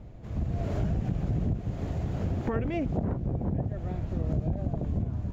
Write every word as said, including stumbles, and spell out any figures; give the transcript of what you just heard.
Pardon me?